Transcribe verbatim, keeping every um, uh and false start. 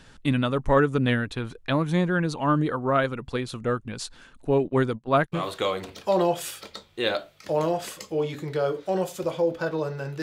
In another part of the narrative, Alexander and his army arrive at a place of darkness, quote, where the black... I was going... On, off. Yeah. On, off, or you can go on, off for the whole pedal and then...